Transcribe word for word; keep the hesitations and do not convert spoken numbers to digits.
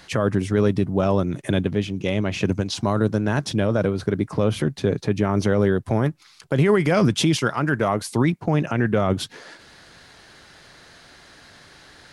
Chargers really did well in, in a division game. I should have been smarter than that to know that it was going to be closer to, to John's earlier point. But here we go. The Chiefs are underdogs, three-point underdogs